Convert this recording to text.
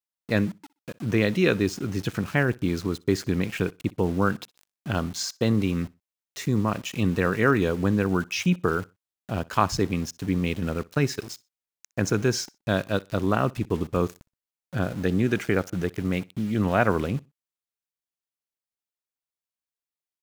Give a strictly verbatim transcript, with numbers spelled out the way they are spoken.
And the idea of these, these different hierarchies was basically to make sure that people weren't um, spending too much in their area when there were cheaper uh, cost savings to be made in other places. And so this uh, allowed people to both, uh, they knew the trade-offs that they could make unilaterally,